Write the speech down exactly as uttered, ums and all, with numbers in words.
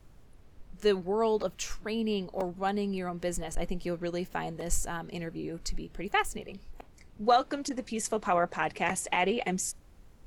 the world of training or running your own business, I think you'll really find this um, interview to be pretty fascinating. Welcome to the Peaceful Power Podcast, Addie. I'm